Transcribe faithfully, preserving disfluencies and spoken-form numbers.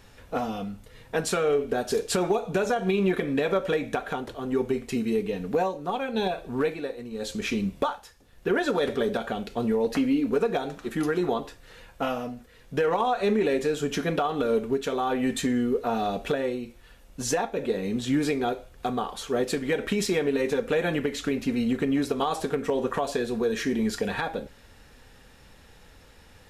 Um, and so that's it. So what does that mean? You can never play Duck Hunt on your big T V again? Well, not on a regular N E S machine, but there is a way to play Duck Hunt on your old T V with a gun if you really want. Um, there are emulators which you can download which allow you to uh, play Zapper games using a, a mouse, right? So if you get a P C emulator, play it on your big screen T V, you can use the mouse to control the crosshairs of where the shooting is going to happen.